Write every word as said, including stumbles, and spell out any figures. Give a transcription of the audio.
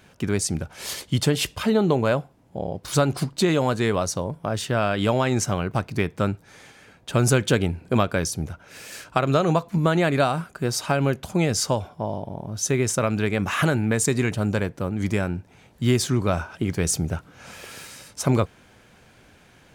기도 했습니다. 이천십팔 년도인가요? 어, 부산국제영화제에 와서 아시아 영화인상을 받기도 했던 전설적인 음악가였습니다. 아름다운 음악뿐만이 아니라 그의 삶을 통해서 어, 세계 사람들에게 많은 메시지를 전달했던 위대한 예술가이기도 했습니다. 삼각